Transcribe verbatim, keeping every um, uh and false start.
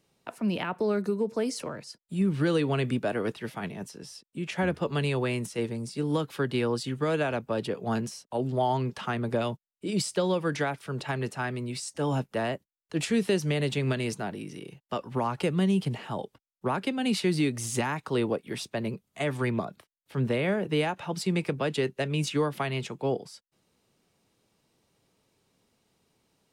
from the Apple or Google Play stores. You really want to be better with your finances. You try to put money away in savings. You look for deals. You wrote out a budget once a long time ago. You still overdraft from time to time and you still have debt. The truth is managing money is not easy, but Rocket Money can help. Rocket Money shows you exactly what you're spending every month. From there, the app helps you make a budget that meets your financial goals.